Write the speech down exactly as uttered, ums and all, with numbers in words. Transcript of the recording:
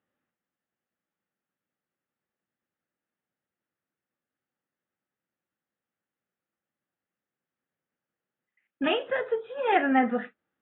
Nem tanto dinheiro, né, do